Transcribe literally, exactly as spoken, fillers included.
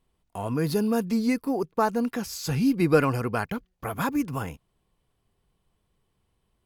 अमेजनमा दिइएको उत्पादनका सही विवरणहरूबाट प्रभावित भएँ।